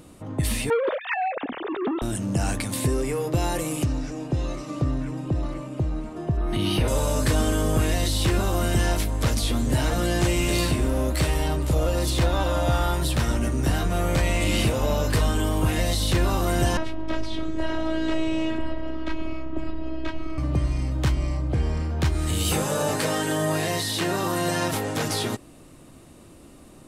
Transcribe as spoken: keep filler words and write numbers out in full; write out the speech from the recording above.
If you're and I can feel your body, you're gonna wish you left, but you'll never leave. You can put your arms around a memory. You're gonna wish you left, but you'll never leave. You're gonna wish you left, but you'll